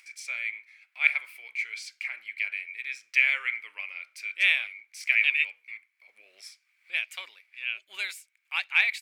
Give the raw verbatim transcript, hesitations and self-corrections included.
It's saying, I have a fortress, can you get in? It is daring the runner to yeah. try and scale and your it, walls. Yeah, totally. Yeah. Well, there's... I, I actually...